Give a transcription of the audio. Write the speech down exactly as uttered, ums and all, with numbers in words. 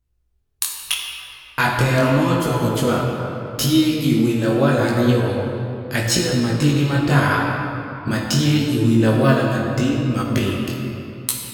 Atera ma ocwak ocwak tye i wi lawala aryo acel matidi matar ma tye i wi lawala madit ma pink.